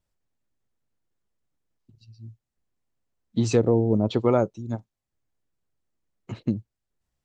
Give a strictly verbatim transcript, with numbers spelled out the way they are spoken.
Sí, sí. Y se robó una chocolatina.